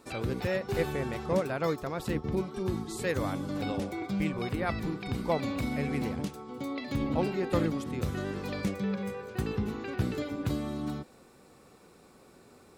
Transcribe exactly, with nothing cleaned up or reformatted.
Zaudete F M-ko laurogeita hamasei puntu zeroan edo bilboiria puntu com elbidean. Ongi etorri guztioi.